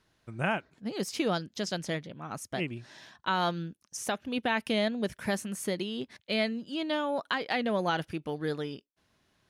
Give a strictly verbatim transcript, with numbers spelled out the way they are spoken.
than that. I think it was two on just on Sarah J. Maas, but maybe um, sucked me back in with Crescent City. And, you know, I, I know a lot of people really